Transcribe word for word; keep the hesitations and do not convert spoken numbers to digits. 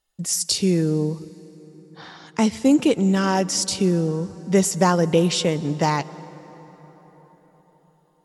It's to, I think it nods to this validation that